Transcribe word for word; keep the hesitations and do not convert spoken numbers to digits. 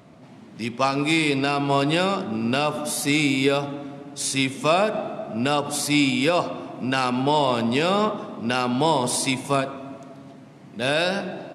Dipanggil namanya nafsiyah. Sifat nafsiyah, namanya nama sifat. Dan